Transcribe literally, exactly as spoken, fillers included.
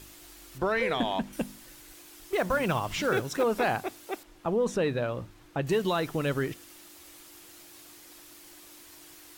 Brain off. Yeah, brain off. Sure, let's go with that. I will say, though, I did like whenever it